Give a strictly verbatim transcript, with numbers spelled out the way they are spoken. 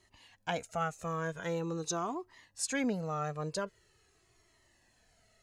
eight fifty-five A M on the dial, streaming live on W